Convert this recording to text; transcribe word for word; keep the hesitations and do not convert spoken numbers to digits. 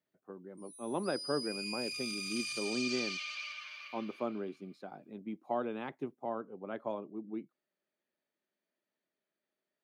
program. An alumni program, in my opinion, needs to lean in on the fundraising side and be part, an active part of what I call it. We, we